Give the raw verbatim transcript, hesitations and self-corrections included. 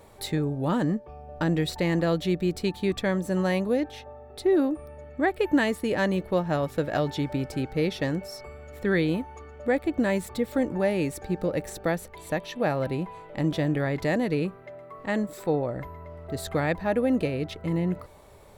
two point one. Understand L G B T Q terms and language. two. Recognize the unequal health of L G B T patients. three. Recognize different ways people express sexuality and gender identity. And four. Describe how to engage in inclusion.